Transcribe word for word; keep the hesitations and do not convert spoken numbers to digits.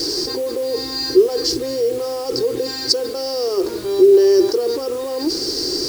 కుడు లక్ష్మీనాథుడిచ్చట నేత్రపర్వం